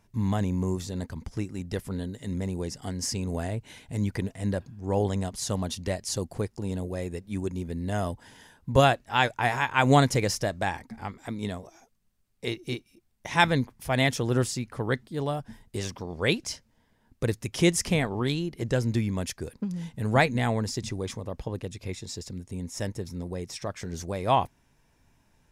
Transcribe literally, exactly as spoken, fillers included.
money moves in a completely different and in many ways unseen way, and you can end up rolling up so much debt so quickly in a way that you wouldn't even know. But I I, I want to take a step back. I'm, I'm you know, it, it, having financial literacy curricula is great, but if the kids can't read, it doesn't do you much good. Mm-hmm. And right now we're in a situation with our public education system that the incentives and the way it's structured is way off.